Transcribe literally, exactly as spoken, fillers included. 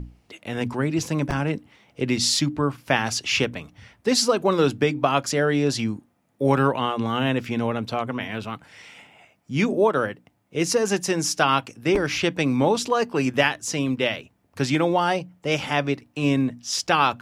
And the greatest thing about it, it is super fast shipping. This is like one of those big box areas you order online, if you know what I'm talking about, Amazon. You order it. It says it's in stock. They are shipping most likely that same day. Because you know why? They have it in stock